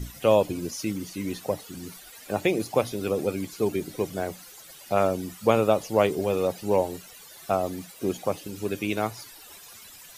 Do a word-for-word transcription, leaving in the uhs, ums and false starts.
Derby with serious, serious questions. And I think there's questions about whether he'd still be at the club now. Um, whether that's right or whether that's wrong, um, those questions would have been asked.